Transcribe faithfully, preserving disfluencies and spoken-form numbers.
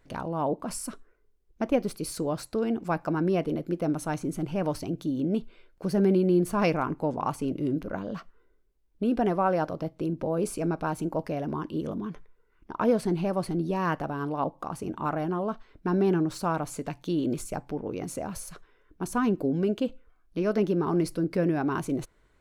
laukassa. Mä tietysti suostuin, vaikka mä mietin, että miten mä saisin sen hevosen kiinni, kun se meni niin sairaan kovaa siinä ympyrällä. Niinpä ne valjat otettiin pois ja mä pääsin kokeilemaan ilman. Mä ajoin sen hevosen jäätävään laukkaa siinä areenalla, mä en meinannut saada sitä kiinni siellä purujen seassa. Mä sain kumminkin, ja jotenkin mä onnistuin könyämään sinne